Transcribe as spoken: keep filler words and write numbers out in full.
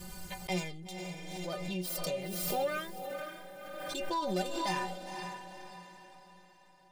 and what you stand for, people like that.